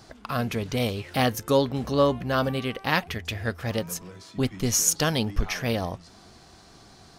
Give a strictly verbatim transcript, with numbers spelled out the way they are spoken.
Andra Day adds Golden Globe-nominated actor to her credits with this stunning portrayal.